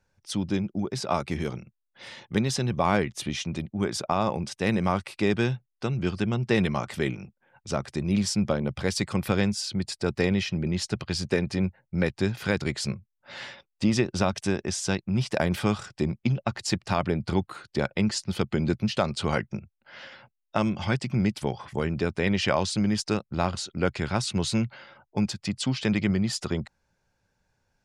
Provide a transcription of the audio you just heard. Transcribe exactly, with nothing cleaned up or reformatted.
zu den U S A gehören. Wenn es eine Wahl zwischen den U S A und Dänemark gäbe, dann würde man Dänemark wählen, sagte Nielsen bei einer Pressekonferenz mit der dänischen Ministerpräsidentin Mette Frederiksen. Diese sagte, es sei nicht einfach, dem inakzeptablen Druck der engsten Verbündeten standzuhalten. Am heutigen Mittwoch wollen der dänische Außenminister Lars Løkke Rasmussen und die zuständige Ministerin